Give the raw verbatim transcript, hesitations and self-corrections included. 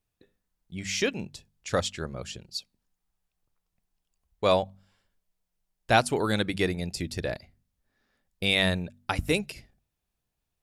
you shouldn't trust your emotions? Well, that's what we're going to be getting into today. And I think